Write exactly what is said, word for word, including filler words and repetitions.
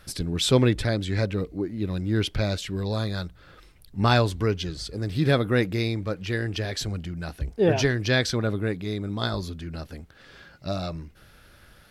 Where so many times you had to, you know, in years past, you were relying on Miles Bridges, and then he'd have a great game, but Jaren Jackson would do nothing. Yeah. Or Jaren Jackson would have a great game, and Miles would do nothing. Um,